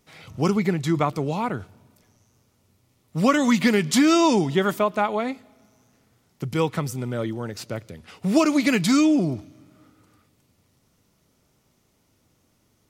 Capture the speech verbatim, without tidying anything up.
What are we going to do about the water? What are we going to do? You ever felt that way? The bill comes in the mail you weren't expecting. What are we going to do?